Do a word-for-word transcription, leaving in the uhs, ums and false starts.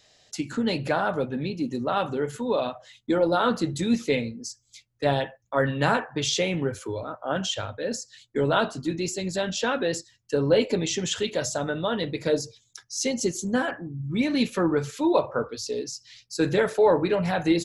Tikune gavra b'midi dilav l'refuah, you're allowed to do things that are not b'shem refuah on Shabbos. You're allowed to do these things on Shabbos to leika mishum shchika samemanim, because since it's not really for refuah purposes, so therefore we don't have the